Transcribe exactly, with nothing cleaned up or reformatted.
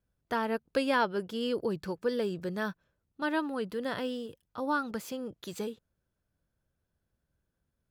ꯇꯥꯔꯛꯄ ꯌꯥꯕꯒꯤ ꯑꯣꯏꯊꯣꯛꯄ ꯂꯩꯕꯅ ꯃꯔꯝ ꯑꯣꯏꯗꯨꯅ ꯑꯩ ꯑꯋꯥꯡꯕꯁꯤꯡ ꯀꯤꯖꯩ꯫